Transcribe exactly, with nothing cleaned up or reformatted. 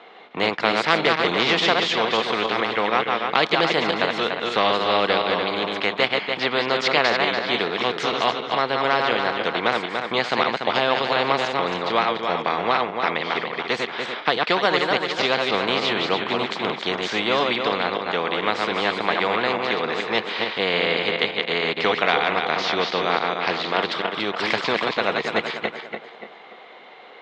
年間さんびゃくにじゅっしゃで仕事をするためひろが相手目線に立つ想像力を身につけて自分の力で生きるコツを学ぶラジオになっております。皆様おはようございます。こんにちは、こんばんは、ためひろりです。はい、今日がですねしちがつのにじゅうろくにちの月曜日となっております。皆様よんれんきゅうをですね、えー、経て、えー、今日からあなた仕事が始まるという形の方々ですね。